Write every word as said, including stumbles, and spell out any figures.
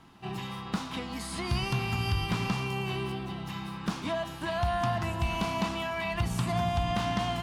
Can you see you're floating in your innocence?